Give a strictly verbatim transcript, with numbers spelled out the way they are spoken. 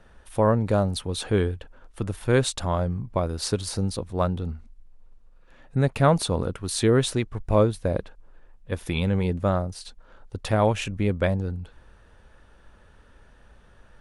foreign guns was heard for the first time by the citizens of London. In the council it was seriously proposed that, if the enemy advanced, the tower should be abandoned.